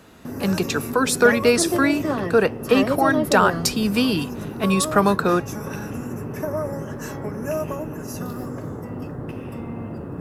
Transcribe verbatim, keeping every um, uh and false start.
And get your first thirty days free, go to acorn dot t v and use promo code